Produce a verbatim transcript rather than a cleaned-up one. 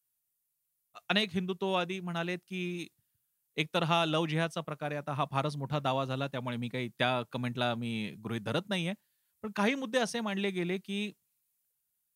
अनेक हिंदुत्ववादी म्हणालेत, की एकतर हा लव्ह जिहादचा प्रकार आहे. आता हा फारच मोठा दावा झाला, त्यामुळे मी काही त्या कमेंटला मी गृहीत धरत नाहीये. पण काही मुद्दे असे मांडले गेले, की